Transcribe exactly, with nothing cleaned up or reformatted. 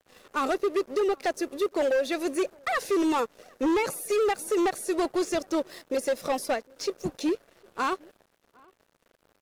en République démocratique du Congo. Je vous dis infiniment merci, merci, merci beaucoup, surtout M. François Tshisekedi. Hein?